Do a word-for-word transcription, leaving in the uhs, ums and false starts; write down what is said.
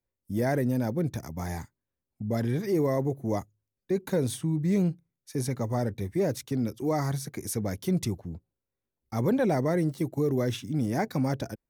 yaron yana binta a baya. Ba da daɗewa ba kuwa dukkan su biyun sai suka fara tafiya cikin natsuwa har suka isa bakin teku. Abin da labarin ke koyarwa shi ne ya kamata